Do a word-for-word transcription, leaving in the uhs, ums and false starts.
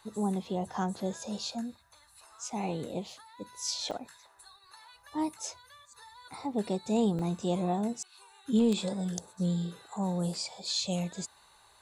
one of your conversation. Sorry if it's short. But have a good day, my dear Rose. Usually we always share the